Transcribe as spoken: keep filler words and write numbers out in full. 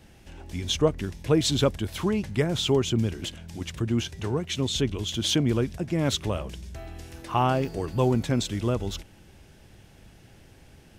The instructor places up to three gas source emitters, which produce directional signals to simulate a gas cloud. High or low intensity levels